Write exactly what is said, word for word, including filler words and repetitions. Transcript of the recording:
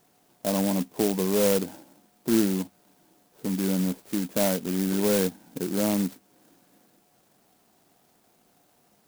I don't want to pull the red through from doing this too tight, but either way, it runs